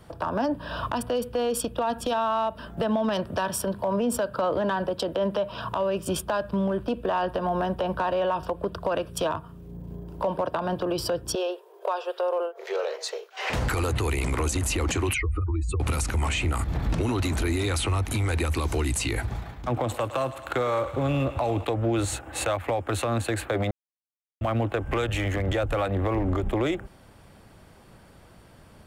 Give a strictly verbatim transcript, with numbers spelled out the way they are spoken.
Asta este situația de moment, dar sunt convinsă că în antecedente au existat multiple alte momente în care el a făcut corecția comportamentului soției cu ajutorul violenței. Călătorii îngroziți i-au cerut șoferului să oprească mașina. Unul dintre ei a sunat imediat la poliție. Am constatat că în autobuz se afla o persoană în sex feminin, mai multe plăgi înjunghiate la nivelul gâtului.